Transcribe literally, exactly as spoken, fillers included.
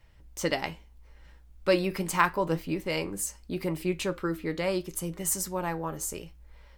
today. But you can tackle the few things. You can future-proof your day. You could say, this is what I want to see.